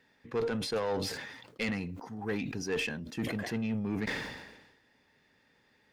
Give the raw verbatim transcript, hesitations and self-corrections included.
put themselves in a great position to okay. continue moving